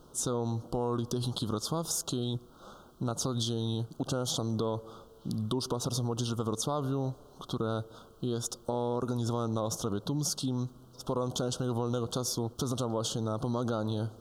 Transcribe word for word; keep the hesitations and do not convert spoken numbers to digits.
Liceum Politechniki Wrocławskiej. Na co dzień uczęszczam do Duszpasterstwa Młodzieży we Wrocławiu, które jest organizowane na Ostrowie Tumskim. Sporą część mojego wolnego czasu przeznaczam właśnie na pomaganie